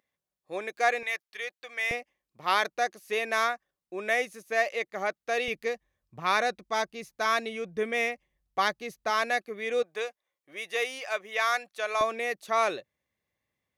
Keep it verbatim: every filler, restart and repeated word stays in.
हुनकर नेतृत्वमे भारतक सेना उन्नैस सय एकहत्तरिक भारत पाकिस्तान युद्धमे पाकिस्तानक विरुद्ध विजयी अभियान चलओने छल।